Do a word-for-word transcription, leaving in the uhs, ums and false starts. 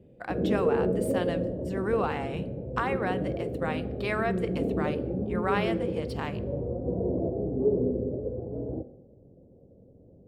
of Joab, the son of Zeruiah, Ira the Ithrite, Gareb the Ithrite, Uriah the Hittite,